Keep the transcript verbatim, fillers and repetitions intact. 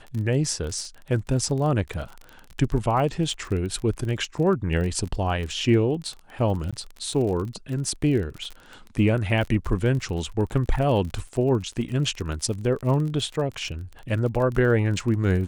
Nasus, and Thessalonica, to provide his troops with an extraordinary supply of shields, helmets, swords, and spears. The unhappy provincials were compelled to forge the instruments of their own destruction, and the barbarians removed